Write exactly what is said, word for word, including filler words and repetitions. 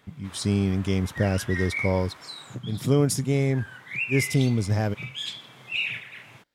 you've seen in games past where those calls influenced the game. This team was having